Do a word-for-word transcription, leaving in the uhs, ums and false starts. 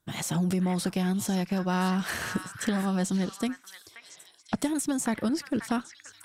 altså hun vil mig også gerne, så jeg kan jo bare tillade mig hvad som helst, ikke? Og det har han simpelthen sagt undskyld for.